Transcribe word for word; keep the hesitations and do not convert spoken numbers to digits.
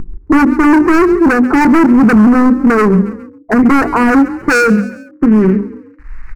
Their faces were covered with a blue flame, and their eyes stared fierce.